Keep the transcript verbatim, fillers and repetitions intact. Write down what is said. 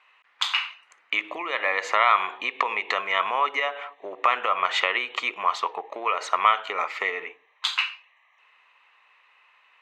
Ikulu ya Dar es Salaam ipo mita mia moja upande wa mashariki mwa soko kuu la samaki la Feri.